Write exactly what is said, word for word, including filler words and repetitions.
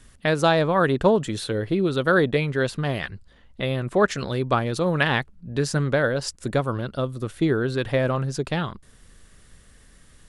As I have already told you, sir, he was a very dangerous man, and fortunately, by his own act, disembarrassed the government of the fears it had on his account.